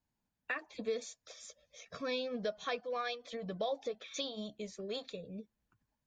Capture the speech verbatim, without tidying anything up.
Activists claim the pipeline through the Baltic Sea is leaking.